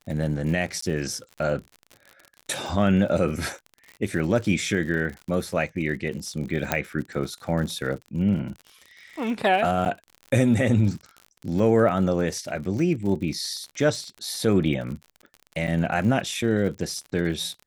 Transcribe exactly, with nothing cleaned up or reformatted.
And then the next is a ton of, if you're lucky, sugar. Most likely you're getting some good high fructose corn syrup. Mm. Okay. Uh, and then lower on the list, I believe, will be just sodium. And I'm not sure if this, there's